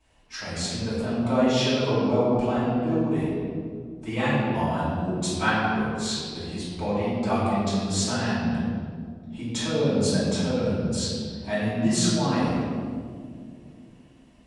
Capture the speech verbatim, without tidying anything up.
Tracing the foundation of a well-planned building, the antlion walks backwards with his body dug into the sand. He turns and turns, and in this way